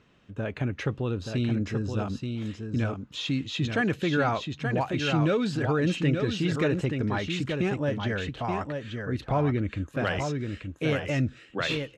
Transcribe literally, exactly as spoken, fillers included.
That kind of triplet of scenes kind of triplet is, um, of scenes is, you know, um, she she's you know, trying to figure she, out. She's trying to figure she out. She knows that her instinct is she's got to take the mic. She can't let Jerry talk, or he's probably going to confess. Probably going to confess. And